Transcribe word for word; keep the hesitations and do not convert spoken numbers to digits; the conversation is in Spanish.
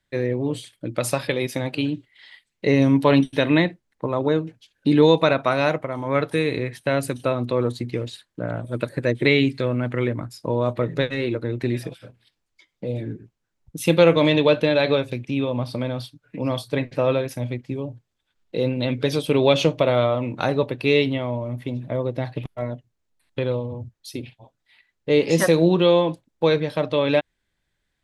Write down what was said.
de bus, el pasaje le dicen aquí, eh, por internet, por la web, y luego para pagar, para moverte, está aceptado en todos los sitios. La, la tarjeta de crédito, no hay problemas, o Apple Pay, lo que utilices. Eh, siempre recomiendo igual tener algo de efectivo, más o menos unos treinta dólares en efectivo, en, en pesos uruguayos para algo pequeño, en fin, algo que tengas que pagar. Pero sí, Eh, es seguro, puedes viajar todo el año.